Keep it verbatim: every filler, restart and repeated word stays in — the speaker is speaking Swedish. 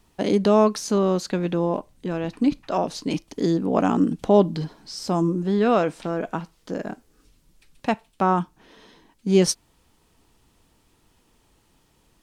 Idag så ska vi då göra ett nytt avsnitt i våran podd som vi gör för att eh, peppa, ge